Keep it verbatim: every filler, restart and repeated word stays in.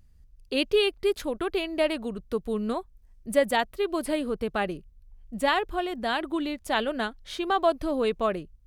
এটি একটি ছোট টেন্ডারে গুরুত্বপূর্ণ, যা যাত্রীবোঝাই হতে পারে, যার ফলে দাঁড়গুলির চালনা সীমাবদ্ধ হয়ে পড়ে।